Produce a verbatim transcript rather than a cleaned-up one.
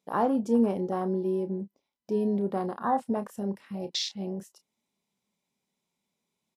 all die Dinge in deinem Leben, denen du deine Aufmerksamkeit schenkst,